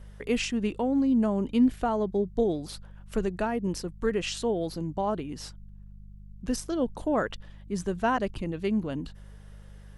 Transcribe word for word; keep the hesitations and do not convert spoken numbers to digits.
issue the only known infallible bulls for the guidance of British souls and bodies. This little court is the Vatican of England.